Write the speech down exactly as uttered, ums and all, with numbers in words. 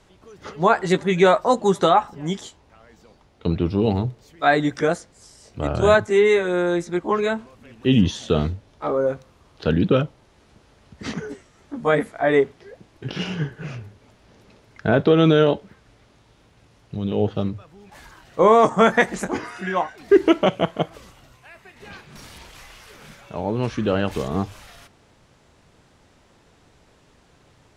Moi, j'ai pris le gars en costard, Nick. Comme toujours, hein. Ah, il est classe. Bah, et toi, t'es... Euh, il s'appelle comment le gars? Ellis. Ah, voilà. Salut, toi. Bref, allez. À toi l'honneur. Honneur aux femmes. Oh, ouais, ça enflure. Heureusement, je suis derrière toi, hein.